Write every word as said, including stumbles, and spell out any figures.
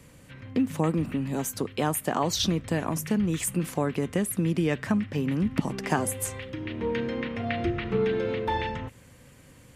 Im Folgenden hörst du erste Ausschnitte aus der nächsten Folge des Media Campaigning Podcasts.